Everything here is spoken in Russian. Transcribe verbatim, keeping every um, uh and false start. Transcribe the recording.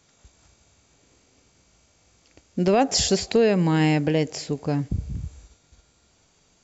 двадцать шестое мая блядь сука